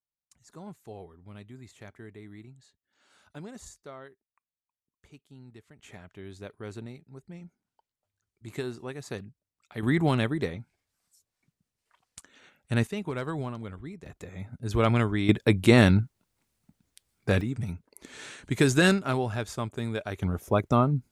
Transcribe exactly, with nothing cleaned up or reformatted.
is going forward, when I do these chapter a day readings, I'm going to start picking different chapters that resonate with me. Because, like I said, I read one every day. And I think whatever one I'm going to read that day is what I'm going to read again that evening. Because then I will have something that I can reflect on